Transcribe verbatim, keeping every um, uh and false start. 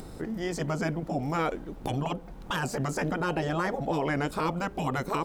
ยี่สิบเปอร์เซ็นต์ของผมอะผมลดแปดสิบเปอร์เซ็นต์ก็ได้แต่อย่าไล่ผมออกเลยนะครับได้โปรดนะครับ